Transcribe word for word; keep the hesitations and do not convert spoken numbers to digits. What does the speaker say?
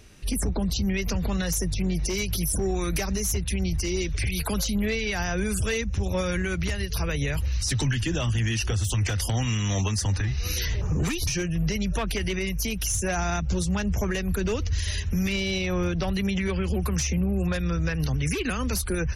Qu'il faut continuer tant qu'on a cette unité, qu'il faut garder cette unité et puis continuer à œuvrer pour le bien des travailleurs. C'est compliqué d'arriver jusqu'à soixante-quatre ans en bonne santé? Oui, je ne dénie pas qu'il y a des métiers qui ça pose moins de problèmes que d'autres, mais dans des milieux ruraux comme chez nous ou même, même dans des villes, hein, parce que